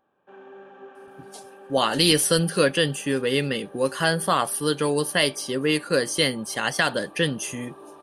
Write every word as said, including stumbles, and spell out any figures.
瓦利森特镇区为美国堪萨斯州塞奇威克县辖下的镇区。